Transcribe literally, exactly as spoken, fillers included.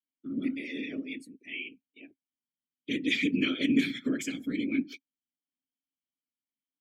Aliens in pain. Yeah. It, it, no, it never works out for anyone.